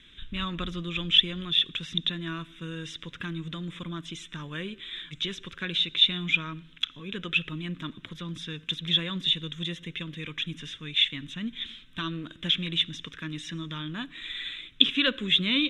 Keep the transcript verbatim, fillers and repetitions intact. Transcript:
Miałam bardzo dużą przyjemność uczestniczenia w spotkaniu w Domu Formacji Stałej, gdzie spotkali się księża, o ile dobrze pamiętam, obchodzący czy zbliżający się do dwudziestej piątej rocznicy swoich święceń. Tam też mieliśmy spotkanie synodalne. I chwilę później